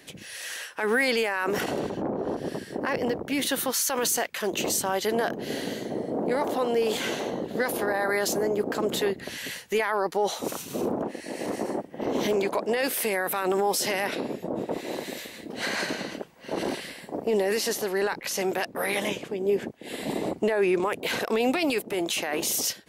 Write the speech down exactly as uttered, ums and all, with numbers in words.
I really am. Out in the beautiful Somerset countryside, and you're up on the rougher areas and then you come to the arable and you've got no fear of animals here. You know, this is the relaxing bit really, when you know you might, I mean when you've been chased,